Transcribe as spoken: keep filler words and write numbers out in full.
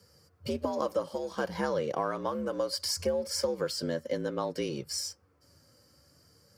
People of the Hulhut Heli are among the most skilled silversmith in the Maldives.